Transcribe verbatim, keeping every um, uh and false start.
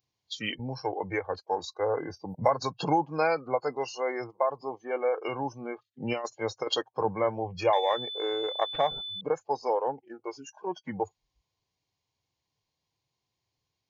ci muszą objechać Polskę. Jest to bardzo trudne, dlatego że jest bardzo wiele różnych miast, miasteczek, problemów, działań, a czas wbrew pozorom jest dosyć krótki, bo